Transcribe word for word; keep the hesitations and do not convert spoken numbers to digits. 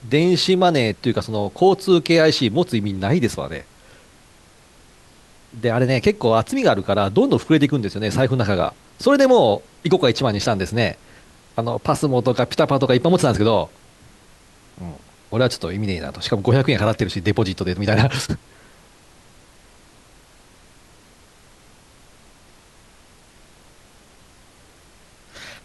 電子マネーっていうか、その交通系 アイシー 持つ意味ないですわね。で、あれね、結構厚みがあるから、どんどん膨れていくんですよね、財布の中が。それでもう、いこかいちまんにしたんですね。あの、パスモとかピタパとかいっぱい持ってたんですけど、うん、俺はちょっと意味ねえなと。しかもごひゃくえん払ってるし、デポジットで、みたいな。